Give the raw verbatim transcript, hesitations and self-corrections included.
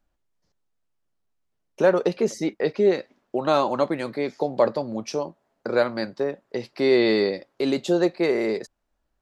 Claro, es que sí, es que una, una opinión que comparto mucho realmente es que el hecho de que